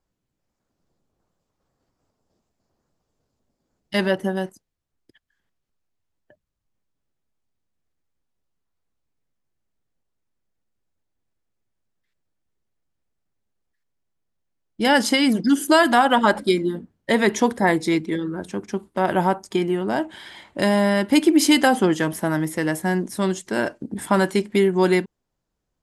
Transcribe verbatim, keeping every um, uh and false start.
Evet, evet. Ya şey, Ruslar daha rahat geliyor. Evet, çok tercih ediyorlar. Çok çok daha rahat geliyorlar. Ee, peki bir şey daha soracağım sana mesela. Sen sonuçta fanatik bir voleybol